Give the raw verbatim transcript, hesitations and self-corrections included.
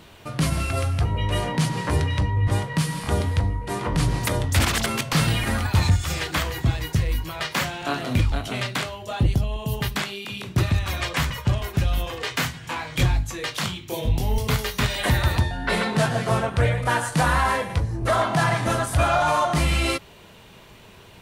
Gonna break my stride. Nobody gonna slow me.